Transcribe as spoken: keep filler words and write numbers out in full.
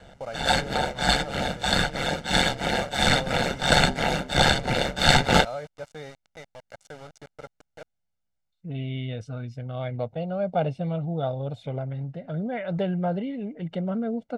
por ahí. Y eso dice, no, Mbappé no me parece mal jugador solamente. A mí me, del Madrid, el, el que más me gusta